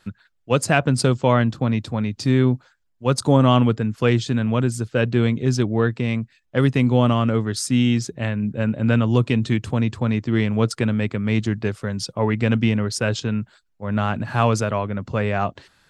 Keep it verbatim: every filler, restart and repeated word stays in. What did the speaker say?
what's happened so far in twenty twenty-two, what's going on with inflation, and what is the Fed doing? Is it working? Everything going on overseas, and and and then a look into twenty twenty-three and what's going to make a major difference. Are we going to be in a recession or not? And how is that all going to play out?